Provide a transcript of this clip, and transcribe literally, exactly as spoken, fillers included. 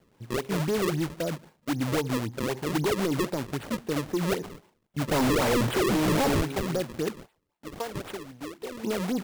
But if they registered with the government, like when the government get and prescribe them, say yes, you can go ahead. So you have to check that test. You find the thing you do, then you are good.